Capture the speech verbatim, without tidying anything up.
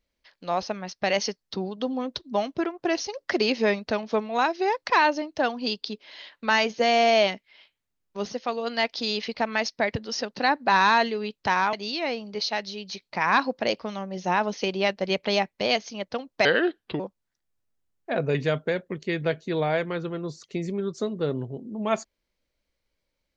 Nossa, mas parece tudo muito bom por um preço incrível. Então vamos lá ver a casa, então, Rick. Mas é, você falou, né, que fica mais perto do seu trabalho e tal. Daria em deixar de ir de carro para economizar? Você iria, daria para ir a pé, assim, é tão perto? É, daí de a pé, porque daqui lá é mais ou menos quinze minutos andando. No máximo